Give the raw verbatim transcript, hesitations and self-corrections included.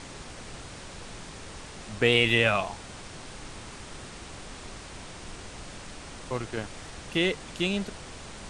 Pero... ¿Por qué? ¿Qué? ¿Quién introdujo